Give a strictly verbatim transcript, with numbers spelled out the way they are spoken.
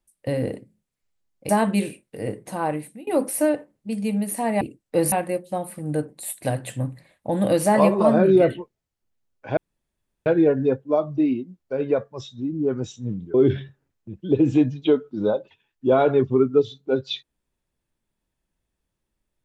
E, Güzel bir e, tarif mi yoksa bildiğimiz her yer özelde yapılan fırında sütlaç mı? Onu özel yapan Vallahi her yap nedir? her, her yerde yapılan değil. Ben yapması değil, yemesini biliyorum. O yüzden lezzeti çok güzel. Yani fırında sütlaç